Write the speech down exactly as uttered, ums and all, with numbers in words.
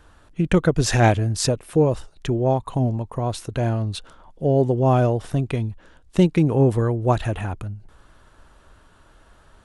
He took up his hat and set forth to walk home across the downs, all the while thinking, thinking over what had happened.